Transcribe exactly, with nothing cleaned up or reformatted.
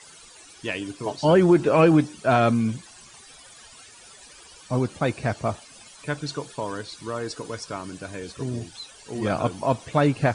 Yeah, you'd have thought so. I would, I would, um, I would play Kepa. Kepa's got Forest, Raya's got West Ham, and De Gea's got Wolves. All yeah, I'd, I'd play Kepa